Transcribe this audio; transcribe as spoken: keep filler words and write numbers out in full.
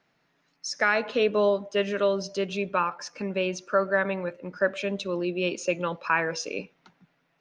Sky Cable Digital's Digibox conveys programming with encryption to alleviate signal piracy.